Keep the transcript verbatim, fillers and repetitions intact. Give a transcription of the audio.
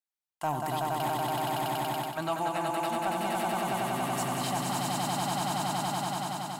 Daudrig. Men de vågade inte klippa ner för att de inte kände.